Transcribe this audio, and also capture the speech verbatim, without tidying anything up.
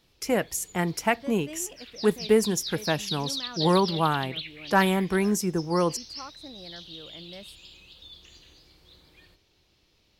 tips, and techniques with business professionals worldwide. Diane brings you the world's... She talks in the interview, and this...